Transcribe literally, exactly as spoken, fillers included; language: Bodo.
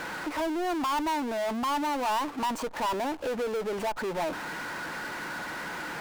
ओंखायनो मा मावनो मा मावा मानसिफ्रानो एभेलेबेल जाफैबाय।